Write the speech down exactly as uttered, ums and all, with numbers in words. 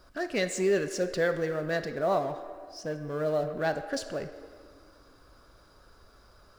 "I can't see that it's so terribly romantic at all," said Marilla rather crisply.